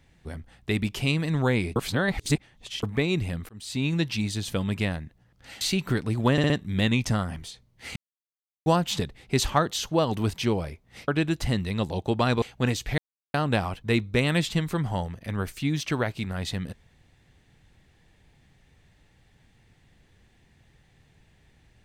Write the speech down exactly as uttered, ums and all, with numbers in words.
him, they became enraged, forbade him from seeing the Jesus film again. Secretly went many times. He watched it. His heart swelled with joy. He started attending a local Bible. When his parents found out, they banished him from home and refused to recognize him.